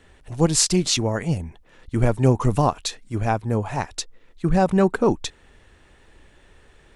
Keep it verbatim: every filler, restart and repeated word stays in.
And what estates you are in? You have no cravat, you have no hat, you have no coat.